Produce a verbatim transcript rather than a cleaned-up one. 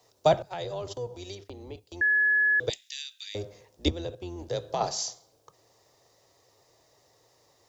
But I also believe in making better by developing the past.